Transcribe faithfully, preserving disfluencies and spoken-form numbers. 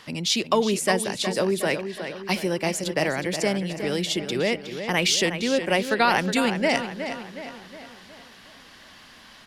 And she always she says always that. She's always that. like, always like, I feel like I have such a better understanding. You really should do it. And I should do it, but I forgot I'm doing this.